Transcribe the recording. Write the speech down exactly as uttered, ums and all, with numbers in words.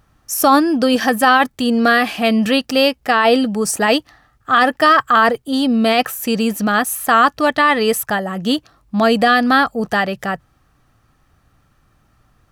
सन् दुई हजार तिनमा हेन्ड्रिकले काइल बुसलाई आर्का आरई म्याक्स सिरिजमा सातवटा रेसका लागि मैदानमा उतारेका थिए।